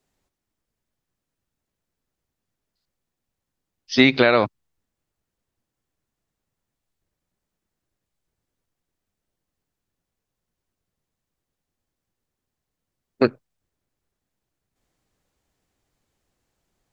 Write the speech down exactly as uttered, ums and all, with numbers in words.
Sí, claro.